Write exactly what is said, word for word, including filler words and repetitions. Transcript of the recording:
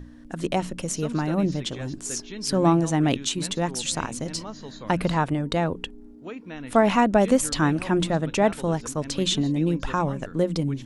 of the efficacy of my own vigilance, so long as I might choose to exercise it, I could have no doubt. For I had by this time come to have a dreadful exultation in the new power that lived in me.